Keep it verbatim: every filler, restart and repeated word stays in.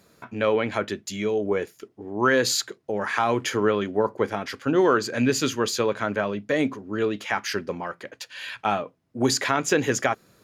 knowing how to deal with risk or how to really work with entrepreneurs. And this is where Silicon Valley Bank really captured the market. Uh, Wisconsin has got